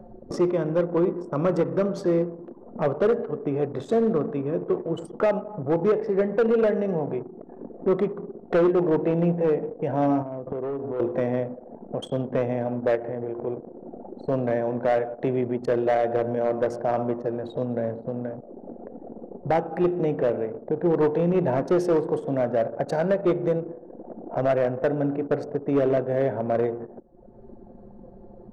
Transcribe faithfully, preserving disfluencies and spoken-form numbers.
किसी के अंदर कोई समझ एकदम से अवतरित होती है, डिसेंड होती है, तो उसका वो भी एक्सीडेंटली लर्निंग होगी, क्योंकि कई लोग रूटीनी थे कि हाँ हाँ तो रोज बोलते हैं और सुनते हैं, हम बैठे हैं बिल्कुल सुन रहे हैं, उनका टीवी भी चल रहा है घर में और दस काम भी चल रहे हैं, सुन रहे हैं सुन रहे हैं बात क्लिक नहीं कर रही, क्योंकि वो रूटीनी ढांचे से उसको सुना जा रहा है। अचानक एक दिन हमारे अंतर्मन की परिस्थिति अलग है, हमारे